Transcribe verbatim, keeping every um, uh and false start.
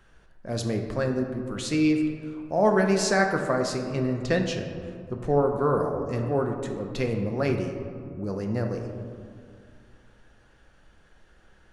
As may plainly be perceived, already sacrificing in intention the poor girl in order to obtain milady willy-nilly.